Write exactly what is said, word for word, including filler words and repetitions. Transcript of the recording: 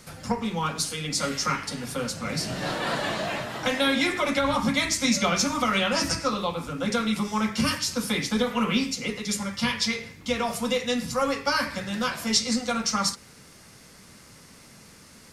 Probably why it was feeling so trapped in the first place. And now you've got to go up against these guys who are very unethical, a lot of them. They don't even want to catch the fish. They don't want to eat it. They just want to catch it, get off with it, and then throw it back. And then that fish isn't going to trust